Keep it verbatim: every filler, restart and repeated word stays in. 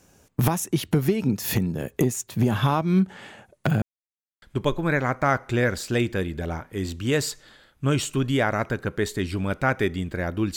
Was ich bewegend finde, ist, wir haben... Uh... După cum relata Claire Slattery de la S B S, noi studii arată că peste jumătate dintre adulți